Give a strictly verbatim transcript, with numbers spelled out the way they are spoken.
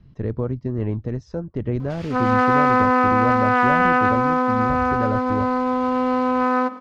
Inoltre può ritenere interessante redare delle tematiche che riguarda altre aree totalmente diverse dalla sua.